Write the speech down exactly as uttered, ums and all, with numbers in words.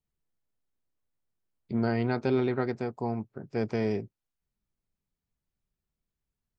Imagínate la libra que te compre, te, te,